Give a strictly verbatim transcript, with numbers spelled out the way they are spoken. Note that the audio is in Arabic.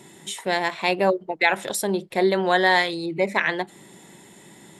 مش في حاجة وما بيعرفش أصلا يتكلم ولا يدافع عن نفسه.